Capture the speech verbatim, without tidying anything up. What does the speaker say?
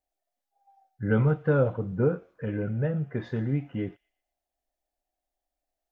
Le moteur de est le même que celui qui est